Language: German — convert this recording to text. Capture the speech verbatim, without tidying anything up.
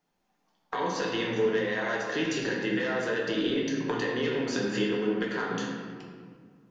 Außerdem wurde er als Kritiker diverser Diät- und Ernährungsempfehlungen bekannt.